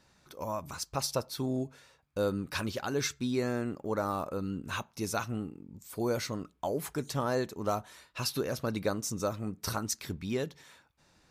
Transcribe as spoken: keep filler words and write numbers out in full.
oh, was passt dazu? Ähm, kann ich alle spielen oder ähm, habt ihr Sachen vorher schon aufgeteilt oder hast du erstmal die ganzen Sachen transkribiert?